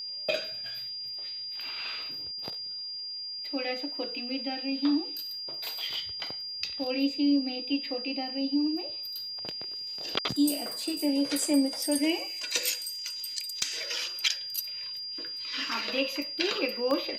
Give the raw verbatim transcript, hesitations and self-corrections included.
थोड़ा सा कोथिंबीर डाल रही हूँ, थोड़ी सी मेथी छोटी डाल रही हूँ मैं। ये अच्छी तरीके से मिक्स हो जाए। आप देख सकते हैं ये गोश्त